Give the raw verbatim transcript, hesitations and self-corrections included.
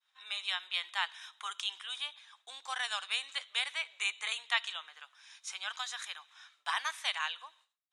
medioambiental, porque incluye un corredor verde de treinta kilómetros. Señor consejero, ¿van a hacer algo?